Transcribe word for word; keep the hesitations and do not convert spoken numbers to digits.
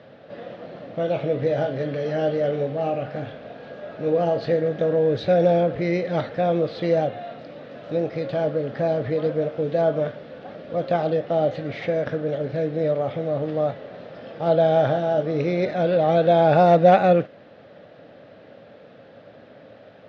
فنحن في هذه الليالي المباركة نواصل دروسنا في أحكام الصيام من كتاب الكافي لابن قدامة وتعليقات للشيخ ابن عثيمين رحمه الله على هذه على هذا